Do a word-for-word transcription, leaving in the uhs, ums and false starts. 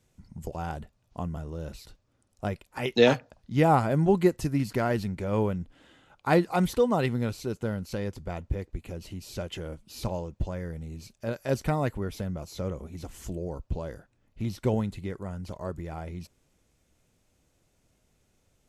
Vlad on my list. Like I, yeah, I, yeah, and we'll get to these guys and go, and I, I'm still not even going to sit there and say it's a bad pick because he's such a solid player, and he's, it's kind of like we were saying about Soto. He's a floor player. He's going to get runs, R B I. He's